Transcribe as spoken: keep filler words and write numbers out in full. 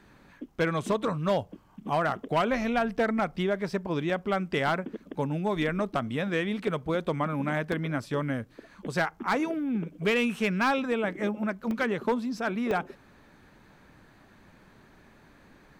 pero nosotros no. Ahora, ¿cuál es la alternativa que se podría plantear con un gobierno también débil que no puede tomar unas determinaciones? O sea, hay un berenjenal, de la, una, un callejón sin salida.